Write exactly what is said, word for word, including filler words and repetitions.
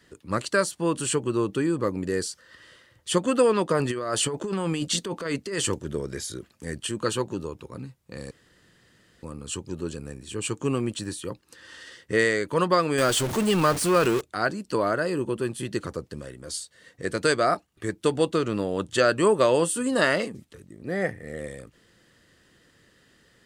牧田スポーツ食堂という番組です。食堂の漢字は食の道と書いて食堂です。えー、中華食堂とかね、えー、あの食堂じゃないんでしょ、食の道ですよ。えー、この番組は食にまつわるありとあらゆることについて語ってまいります。えー、例えばペットボトルのお茶量が多すぎないみたいなね、えー